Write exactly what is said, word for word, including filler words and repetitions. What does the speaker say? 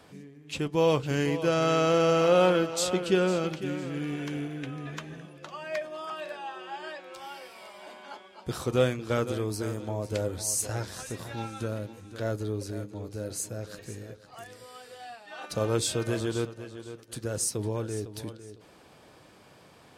که با حیدر چه کردی؟ به خدا اینقدر روزه مادر سخت خوندن، اینقدر روزه مادر سخته. تالا شده جلو تو دست و بالت، تو